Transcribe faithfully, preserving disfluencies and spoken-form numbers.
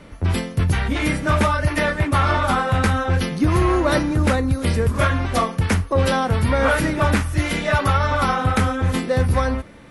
He's no ordinary man. You and you and you should run, come. Oh, Lord of mercy. Run, come see a man. There's one.